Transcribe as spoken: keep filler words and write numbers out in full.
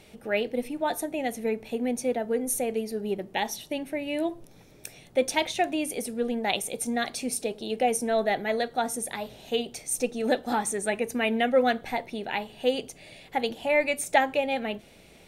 great, but if you want something that's very pigmented, I wouldn't say these would be the best thing for you. The texture of these is really nice. It's not too sticky. You guys know that my lip glosses, I hate sticky lip glosses. Like, it's my number one pet peeve. I hate having hair get stuck in it. My